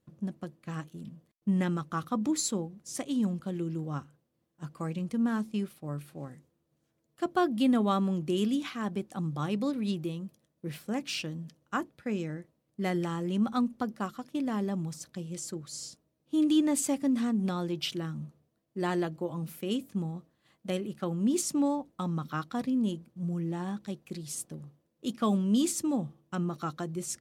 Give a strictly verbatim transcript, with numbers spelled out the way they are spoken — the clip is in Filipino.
na pagkain na makakabusog sa iyong kaluluwa, according to Matthew four four. Kapag ginawa mong daily habit ang Bible reading, reflection, at prayer, lalalim ang pagkakakilala mo sa kay Jesus. Hindi na second-hand knowledge lang. Lalago ang faith mo dahil ikaw mismo ang makakarinig mula kay Kristo. Ikaw mismo ang makakadiscover